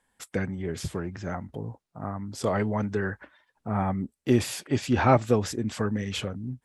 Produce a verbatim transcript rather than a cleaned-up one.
ten years, for example. Um, so I wonder um, if if you have those information,